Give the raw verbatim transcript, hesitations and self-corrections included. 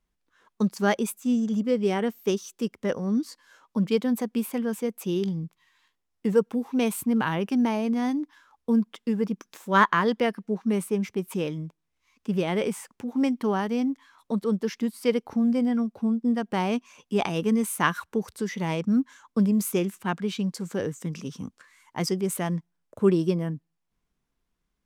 Und zwar ist die liebe Vera Fechtig bei uns und wird uns ein bisschen was erzählen über Buchmessen im Allgemeinen und über die Vorarlberger Buchmesse im Speziellen. Die Vera ist Buchmentorin und unterstützt ihre Kundinnen und Kunden dabei, ihr eigenes Sachbuch zu schreiben und im Self-Publishing zu veröffentlichen. Also wir sind Kolleginnen.